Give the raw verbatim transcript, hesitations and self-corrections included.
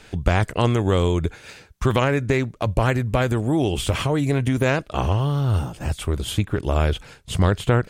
back on the road, provided they abided by the rules. So how are you going to do that? Ah, that's where the secret lies. Smart Start